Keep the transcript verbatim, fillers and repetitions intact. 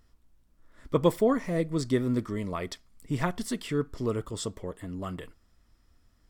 But before Haig was given the green light, he had to secure political support in London.